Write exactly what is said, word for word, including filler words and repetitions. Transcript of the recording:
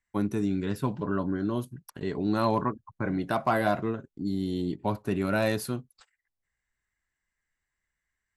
fuente de ingreso, o por lo menos eh, un ahorro que nos permita pagarlo y posterior a eso